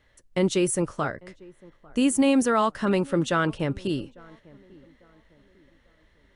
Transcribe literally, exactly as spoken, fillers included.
and Jason Clarke. These names are all coming from John Campea.